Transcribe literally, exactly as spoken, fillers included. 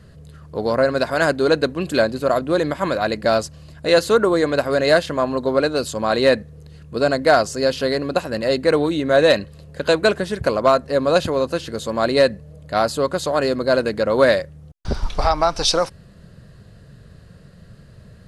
ugu horeyn madaxweynaha dowladda Puntland Doctor Cabdiweli Maxamed Cali Gaas ayaa soo dhaweeyay madaxweynayaasha maamul goboleedyada Soomaaliyeed mudane Gaas ayaa sheegay in madaxdani ay garab u yimaadeen ka qaybgalka shirka labaad ee madasha wada tashiga Soomaaliyeed kaas oo ka soconaya magaalada Garowe waxa maanta sharaf